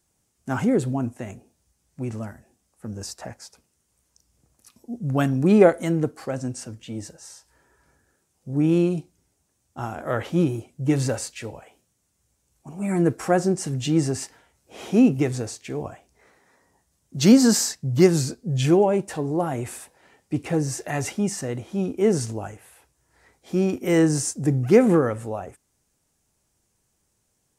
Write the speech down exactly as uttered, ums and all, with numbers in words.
Now, here's one thing we learn from this text. When we are in the presence of Jesus, we, uh, or he gives us joy. When we are in the presence of Jesus, he gives us joy. Jesus gives joy to life because, as he said, he is life. He is the giver of life.